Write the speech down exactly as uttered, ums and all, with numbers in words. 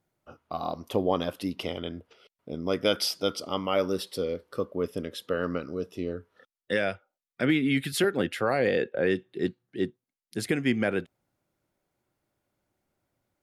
um, to one F D cannon, and like that's that's on my list to cook with and experiment with here. Yeah, I mean, you could certainly try it. It it it it's going to be meta.